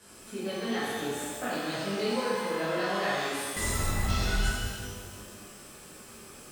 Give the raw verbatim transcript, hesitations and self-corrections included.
Fidel Velázquez, para Imagen de Golfo Laboratoriales.